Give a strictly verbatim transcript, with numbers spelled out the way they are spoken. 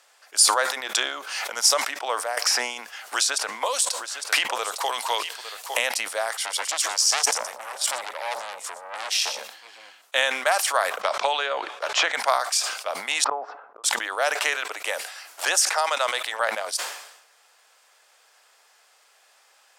It's the right thing to do, and then some people are vaccine resistant. Most people that are quote-unquote anti-vaxxers are just resistant. They just want to get all the information. And Matt's right about polio, about chickenpox, about measles. Those can be eradicated, but again, this comment I'm making right now is